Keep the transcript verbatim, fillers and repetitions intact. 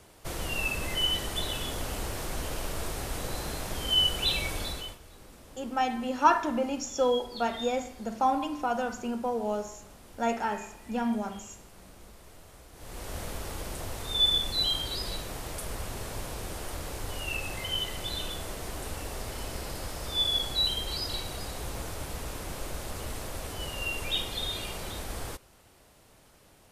It might be hard to believe so, but yes, the founding father of Singapore was like us, young ones.